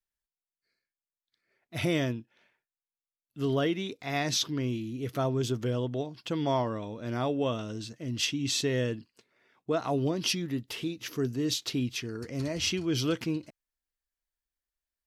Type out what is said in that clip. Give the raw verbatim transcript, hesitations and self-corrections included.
And the lady asked me if I was available tomorrow, and I was, and she said, well, I want you to teach for this teacher. And as she was looking